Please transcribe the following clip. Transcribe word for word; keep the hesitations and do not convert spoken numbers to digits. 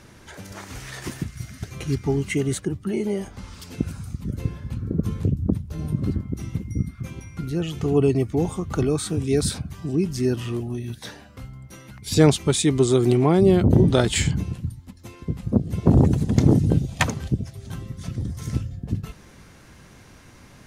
Такие получились крепления. Держит довольно неплохо, колеса вес выдерживают. Всем спасибо за внимание, удачи!